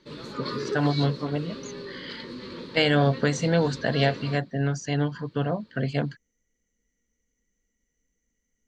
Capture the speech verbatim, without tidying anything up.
pues, estamos muy jóvenes, pero pues sí me gustaría, fíjate, no sé, en un futuro, por ejemplo.